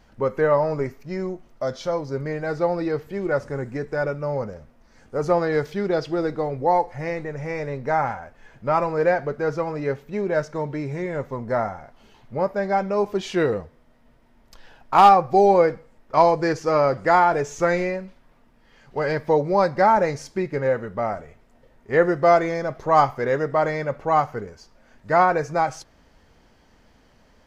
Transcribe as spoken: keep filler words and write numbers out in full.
But there are only few are chosen, meaning there's only a few that's going to get that anointing. There's only a few that's really going to walk hand in hand in God. Not only that, but there's only a few that's going to be hearing from God. One thing I know for sure, I avoid all this uh, God is saying. Well, and for one, God ain't speaking to everybody. Everybody ain't a prophet. Everybody ain't a prophetess. God is not